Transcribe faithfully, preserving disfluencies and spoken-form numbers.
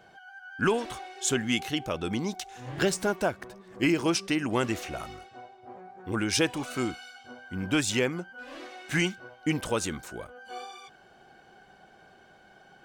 L'autre, celui écrit par Dominique, reste intact et est rejeté loin des flammes. On le jette au feu une deuxième, puis une troisième fois.